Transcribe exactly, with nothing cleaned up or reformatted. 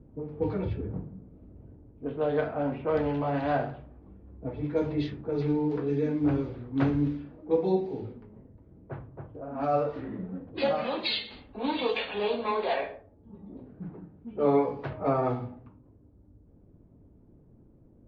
What, what kind of shooting? Just like I'm showing in my hand. Například, když ukazuju lidem v mém klobouku. Music play mode. So, uh,